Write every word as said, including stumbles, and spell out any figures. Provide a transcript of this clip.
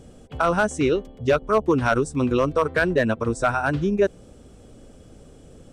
Alhasil, Jakpro pun harus menggelontorkan dana perusahaan hingga